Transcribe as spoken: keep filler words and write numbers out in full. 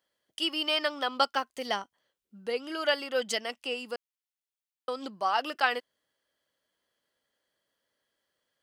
ಕಿವಿನೇ ನಂಗ್ ನಂಬಕ್ಕಾಗ್ತಿಲ್ಲ. ಬೆಂಗ್ಳೂರಲ್ಲಿರೋ ಜನಕ್ಕೆ ಇವತ್ತು ಒಂದ್ ಬಾಗ್ಲು ಕಾಣಿ